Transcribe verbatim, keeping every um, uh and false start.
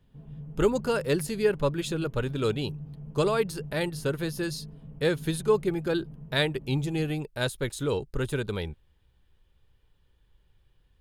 ప్రముఖ ఎల్సెవియర్ పబ్లిషర్ల పరిధిలోని colloids and surfaces a physicochemical and engineering ఆస్పెక్ట్స్లో ప్రచురితమైంది.